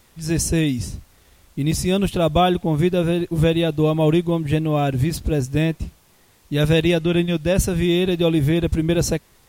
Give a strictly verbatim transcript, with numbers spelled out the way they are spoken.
dezesseis. Iniciando os trabalhos, convida o vereador Amaury Gomes Januário, vice-presidente, e a vereadora Nildessa Vieira de Oliveira, primeira secretária.